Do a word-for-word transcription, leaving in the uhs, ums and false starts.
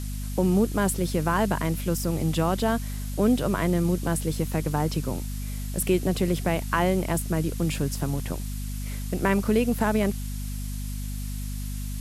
um mutmaßliche Wahlbeeinflussung in Georgia und um eine mutmaßliche Vergewaltigung. Es gilt natürlich bei allen erstmal die Unschuldsvermutung. Mit meinem Kollegen Fabian